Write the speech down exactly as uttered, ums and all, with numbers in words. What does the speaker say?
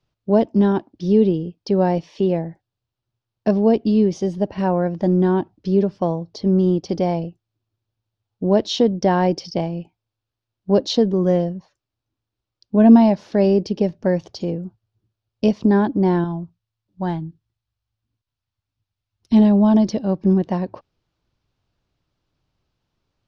What not beauty do I fear? Of what use is the power of the not beautiful to me today? What should die today? What should live? What am I afraid to give birth to? If not now, when? And I wanted to open with that quote.